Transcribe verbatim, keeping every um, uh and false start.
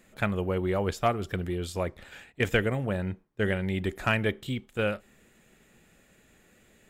kind of the way we always thought it was going to be. It was like, if they're going to win, they're going to need to kind of keep the